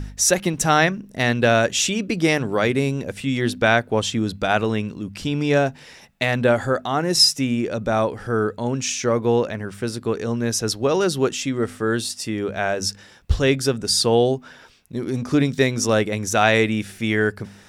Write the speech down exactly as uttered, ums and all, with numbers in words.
second time, and uh, she began writing a few years back while she was battling leukemia. And uh, her honesty about her own struggle and her physical illness, as well as what she refers to as plagues of the soul, including things like anxiety, fear,